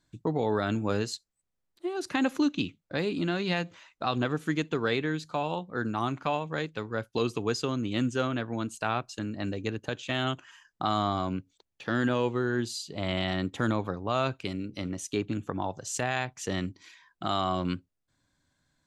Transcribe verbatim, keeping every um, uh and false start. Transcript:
Super Bowl run was, yeah, it was kind of fluky, right? You know, you had, I'll never forget the Raiders call or non-call, right? The ref blows the whistle in the end zone. Everyone stops and, and they get a touchdown. Um, turnovers and turnover luck and, and escaping from all the sacks. And, um,